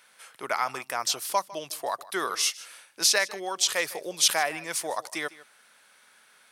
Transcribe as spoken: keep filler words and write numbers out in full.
door de Amerikaanse vakbond voor acteurs. De S A G Awards geven onderscheidingen voor acteer...